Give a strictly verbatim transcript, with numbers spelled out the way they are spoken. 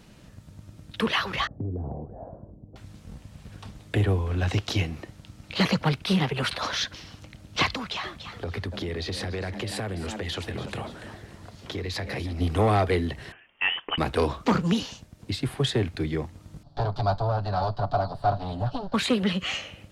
Tu Laura. Pero, ¿la de quién? La de cualquiera de los dos. La tuya. Lo que tú quieres es saber a qué saben los besos del otro. Quieres a Caín y no a Abel. Mató. Por mí. ¿Y si fuese el tuyo? Pero que mató al de la otra para gozar de ella. Imposible.